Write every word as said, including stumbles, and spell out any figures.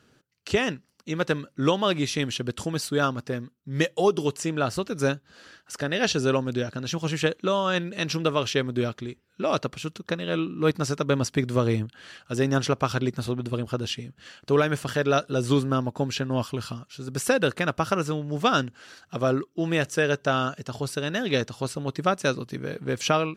כן, אם אתם לא מרגישים שבתחום מסוים אתם מאוד רוצים לעשות את זה, אז כנראה שזה לא מדויק. אנשים חושבים שלא, אין, אין שום דבר שיהיה מדויק לי. לא, אתה פשוט כנראה לא התנסית במספיק דברים. אז זה עניין של הפחד להתנסות בדברים חדשים. אתה אולי מפחד לזוז מהמקום שנוח לך, שזה בסדר, כן, הפחד הזה הוא מובן, אבל הוא מייצר את, ה, את החוסר אנרגיה, את החוסר מוטיבציה הזאת, ו, ואפשר